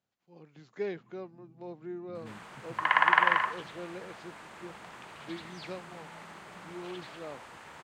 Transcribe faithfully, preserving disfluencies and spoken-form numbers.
For this game, come more very well. But the as well as it, they use some more. You always love.